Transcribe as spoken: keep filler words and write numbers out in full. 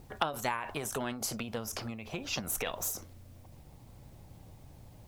of that is going to be those communication skills.